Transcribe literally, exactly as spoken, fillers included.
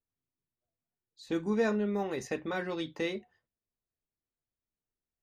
Ce gouvernement et cette majorité